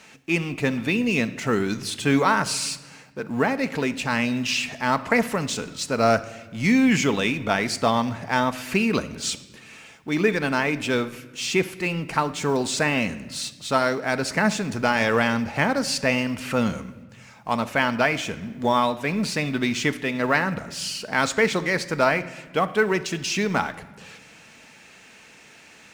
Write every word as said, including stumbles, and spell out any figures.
inconvenient truths to us that radically change our preferences, that are usually based on our feelings. We live in an age of shifting cultural sands, so our discussion today around how to stand firm on a foundation while things seem to be shifting around us. Our special guest today, Doctor Richard Schumacher.